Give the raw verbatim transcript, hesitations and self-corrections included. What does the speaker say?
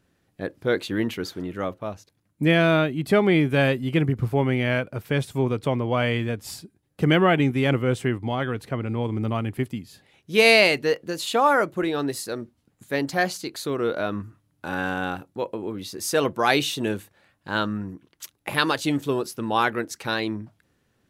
it perks your interest when you drive past. Now, you tell me that you're going to be performing at a festival that's on the way that's commemorating the anniversary of migrants coming to Northam in the nineteen fifties. Yeah, the the Shire are putting on this um, fantastic sort of um, uh, what, what was it, celebration of um, how much influence the migrants came